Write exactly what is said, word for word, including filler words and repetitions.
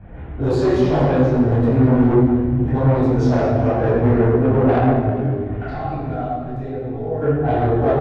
The six trumpets and the continuing penalties of the side trumpet, we were talking about the day of the Lord. I